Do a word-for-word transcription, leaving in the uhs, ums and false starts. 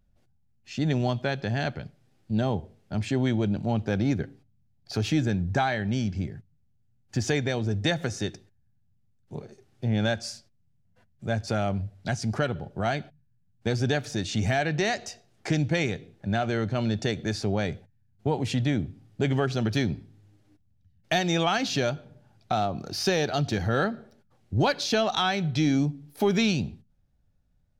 She didn't want that to happen. No, I'm sure we wouldn't want that either. So she's in dire need here. To say there was a deficit, and that's that's um, that's incredible, right? There's a deficit. She had a debt, couldn't pay it, and now they were coming to take this away. What would she do? Look at verse number two. And Elisha um, said unto her, what shall I do for thee?